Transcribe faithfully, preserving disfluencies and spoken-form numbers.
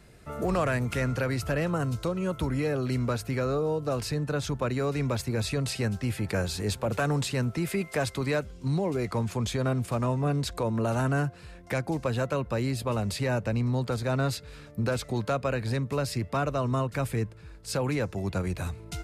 Una hora en què entrevistarem Antonio Turiel, l'investigador del Centre Superior d'Investigacions Científiques. És, per tant, un científic que ha estudiat molt bé com funcionen fenòmens com la Dana, que ha colpejat el País Valencià. Tenim moltes ganes d'escoltar, per exemple, si part del mal que ha fet s'hauria pogut evitar.